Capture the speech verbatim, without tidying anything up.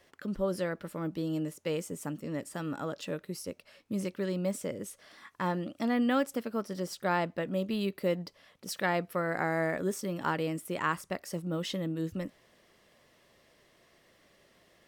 composer or performer being in the space is something that some electroacoustic music really misses. Um, and I know it's difficult to describe, but maybe you could describe for our listening audience the aspects of motion and movement.